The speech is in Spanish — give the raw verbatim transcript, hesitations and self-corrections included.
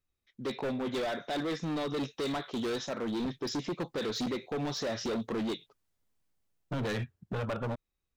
de cómo llevar, tal vez no del tema que yo desarrollé en específico, pero sí de cómo se hacía un proyecto. Ok, de la parte